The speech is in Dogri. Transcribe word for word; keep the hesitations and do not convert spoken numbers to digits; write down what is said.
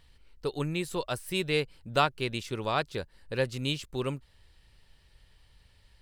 ते उन्नी सौ अस्सी दे द्हाके दी शुरुआत च रजनीशपुरम